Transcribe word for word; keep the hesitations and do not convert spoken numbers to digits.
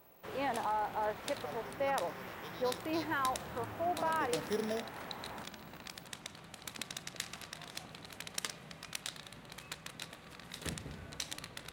In a, a typical saddle, you'll see how her whole body